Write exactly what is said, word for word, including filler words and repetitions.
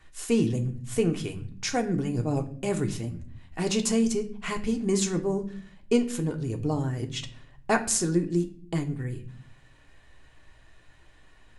feeling, thinking, trembling about everything, agitated, happy, miserable, infinitely obliged, absolutely angry.